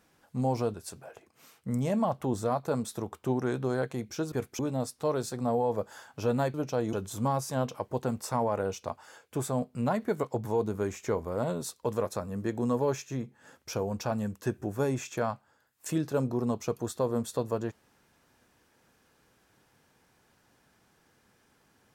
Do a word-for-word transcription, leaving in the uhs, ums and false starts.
może decybeli. Nie ma tu zatem struktury, do jakiej przyspieszyły nas tory sygnałowe, że najpierw wzmacniacz, a potem cała reszta. Tu są najpierw obwody wejściowe z odwracaniem biegunowości, przełączaniem typu wejścia, filtrem górnoprzepustowym sto dwadzieścia